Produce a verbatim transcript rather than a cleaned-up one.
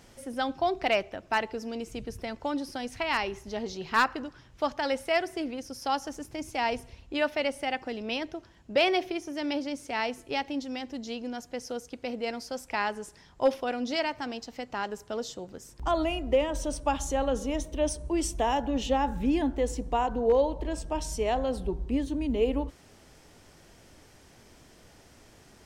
Decisão concreta para que os municípios tenham condições reais de agir rápido, fortalecer os serviços socioassistenciais e oferecer acolhimento, benefícios emergenciais e atendimento digno às pessoas que perderam suas casas ou foram diretamente afetadas pelas chuvas. Além dessas parcelas extras, o Estado já havia antecipado outras parcelas do piso mineiro